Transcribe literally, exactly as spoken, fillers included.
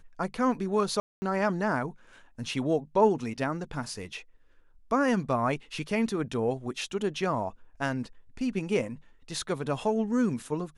I can't be worse off than I am now," and she walked boldly down the passage. By and by she came to a door which stood ajar, and, peeping in, discovered a whole room full of